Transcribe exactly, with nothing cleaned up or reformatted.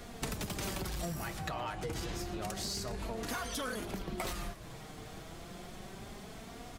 Oh my god, this is, you are so cold. Capture it!